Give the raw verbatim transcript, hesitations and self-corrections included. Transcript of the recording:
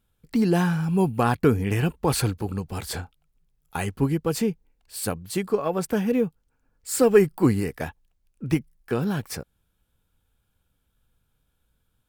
कति लामो बाटो हिँडेर पसल पुग्नुपर्छ। आइपुगेपछि सब्जीको अवस्था हेऱ्यो? सबै कुहिएका। दिक्क लाग्छ।